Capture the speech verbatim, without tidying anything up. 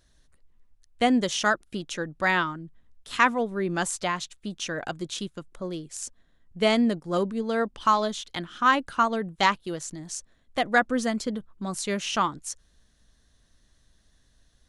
Then the sharp-featured, brown, cavalry-mustached feature of the chief of police. Then the globular, polished, and high-collared vacuousness that represented Monsieur Schantz.